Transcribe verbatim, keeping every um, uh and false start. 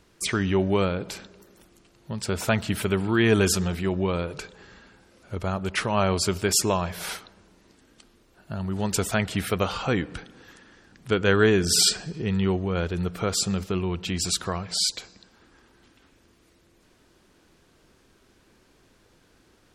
through your word. I want to thank you for the realism of your word about the trials of this life. And we want to thank you for the hope that there is in your word, in the person of the Lord Jesus Christ.